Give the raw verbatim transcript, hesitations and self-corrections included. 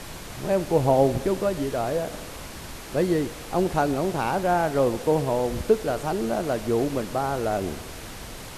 Mấy ông cô hồn chứ không có gì đợi á. Bởi vì ông thần ông thả ra rồi cô hồn, tức là thánh đó, là dụ mình ba lần.